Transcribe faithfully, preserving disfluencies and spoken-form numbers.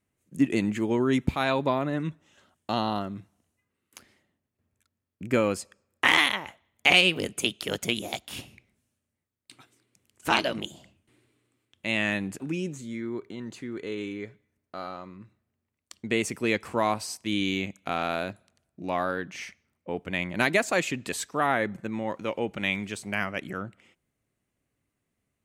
and jewelry piled on him, um, goes, "Ah, I will take you to Yak. Follow me." And leads you into a, um, basically across the uh, large opening. And I guess I should describe the more the opening just now that you're